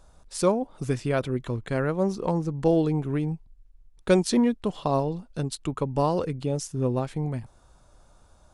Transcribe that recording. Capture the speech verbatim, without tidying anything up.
So the theatrical caravans on the bowling green continued to howl and to cabal against the laughing man.